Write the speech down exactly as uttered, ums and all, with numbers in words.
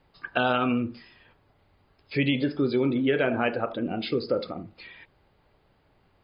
ähm, für die Diskussion, die ihr dann halt habt im Anschluss daran.